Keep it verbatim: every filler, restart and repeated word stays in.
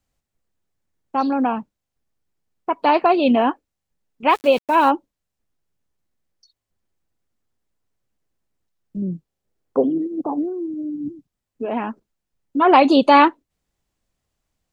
Xong luôn rồi. Sắp tới có gì nữa? Rap Việt có không? Ừ. cũng cũng vậy hả? Nó là cái gì ta?